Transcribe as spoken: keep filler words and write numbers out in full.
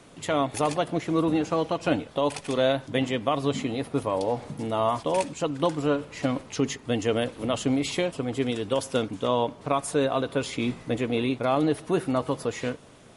Trzeba zadbać musimy również o otoczenie. To, które będzie bardzo silnie wpływało na to, że dobrze się czuć będziemy w naszym mieście, że będziemy mieli dostęp do pracy, ale też i będziemy mieli realny wpływ na to, co się